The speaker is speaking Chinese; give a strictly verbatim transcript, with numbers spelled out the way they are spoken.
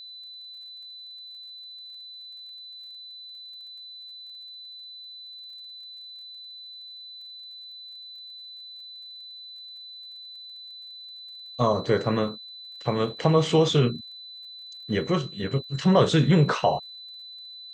啊，对他们，他们他们说是，也不是也不，他们到底是用烤